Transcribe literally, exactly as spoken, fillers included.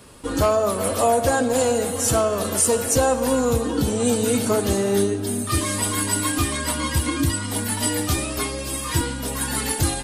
تا آدم احساس جوونی کنه